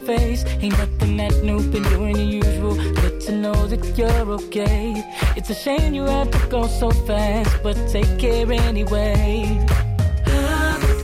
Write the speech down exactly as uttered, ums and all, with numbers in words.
face. Ain't nothing that new, been doing the usual. Good to know that you're okay. It's a shame you had to go so fast, but take care anyway.